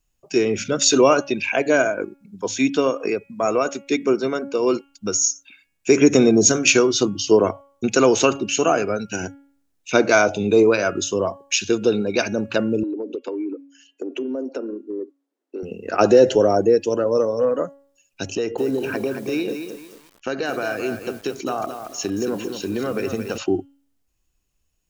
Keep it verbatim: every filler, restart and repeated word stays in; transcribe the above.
يعني في نفس الوقت الحاجة بسيطة هي مع الوقت بتكبر زي ما انت قلت، بس فكرة ان الانسان مش هيوصل بسرعة. انت لو وصلت بسرعة يبقى انت فجأة هتقوم جاي واقع بسرعة، مش هتفضل النجاح ده مكمل لمدة طويلة. يعني طول ما انت م- م- عادات ورا عادات ورا ورا ورا ورا، هتلاقي كل الحاجات دي فجأة بقى انت بتطلع سلمة فوق سلمة، بقيت انت فوق.